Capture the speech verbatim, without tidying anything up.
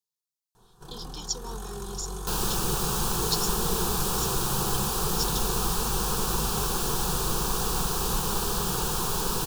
You can get around very easily with the train, which is a really easy to travel.